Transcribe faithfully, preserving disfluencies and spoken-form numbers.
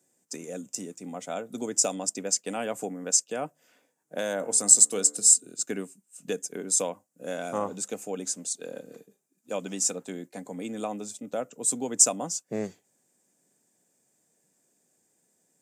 det är tio timmar så här. Då går vi tillsammans till väskorna. Jag får min väska. Eh, och sen så står det, ska du, det du sa, eh, ja. du ska få liksom, eh, ja, det visar att du kan komma in i landet och sånt där. Och så går vi tillsammans. Mm.